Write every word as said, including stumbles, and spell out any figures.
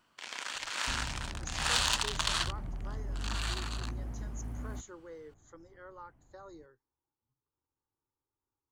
The space station rocked violently due to the intense pressure wave from the airlock failure.